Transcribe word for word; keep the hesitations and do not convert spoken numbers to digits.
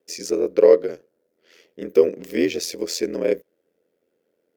precisa da droga. Então veja se você não é